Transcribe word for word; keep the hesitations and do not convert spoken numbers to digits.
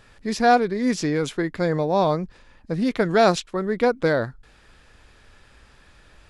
He's had it easy as we came along, and he can rest when we get there."